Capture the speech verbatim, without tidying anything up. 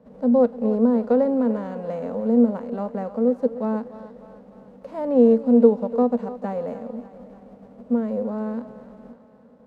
แต่บทนี้ใหม่ก็เล่นมานานแล้วเล่นมาหลายรอบแล้วก็รู้สึกว่าแค่นี้คนดูเขาก็ประทับใจแล้วใหม่ว่า